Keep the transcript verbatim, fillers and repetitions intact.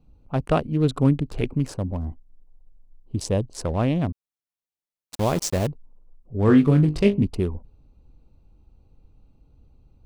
I thought you was going to take me somewhere." He said, "So I am." So I said, "Where are you going to take me to?"